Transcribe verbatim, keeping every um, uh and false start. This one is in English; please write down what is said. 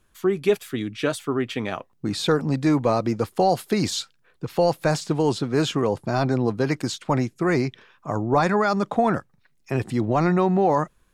free gift for you just for reaching out. We certainly do, Bobby. The fall feasts, the fall festivals of Israel found in Leviticus twenty-three are right around the corner. And if you want to know more